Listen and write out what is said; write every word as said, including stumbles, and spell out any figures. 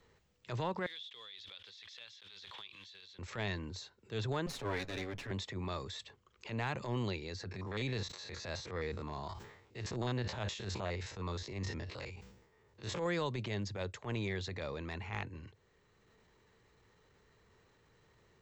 Of all Gregor's stories about the success of his acquaintances and friends, there's one story that he returns to most. And not only is it the greatest success story of them all, it's the one that touched his life the most intimately. The story all begins about twenty years ago in Manhattan.